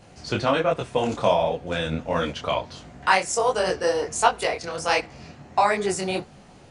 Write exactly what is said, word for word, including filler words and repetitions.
So tell me about the phone call when Orange called. I saw the, the subject and it was like, Orange is a new